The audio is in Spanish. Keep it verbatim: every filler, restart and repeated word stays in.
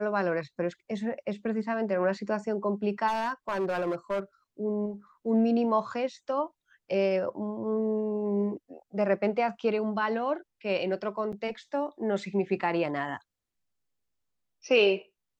lo valores, pero es, es, es precisamente en una situación complicada cuando a lo mejor un, un mínimo gesto eh, un, de repente adquiere un valor que en otro contexto no significaría nada. Sí,